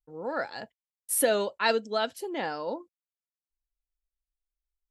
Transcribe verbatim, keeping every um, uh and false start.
Aurora. So I would love to know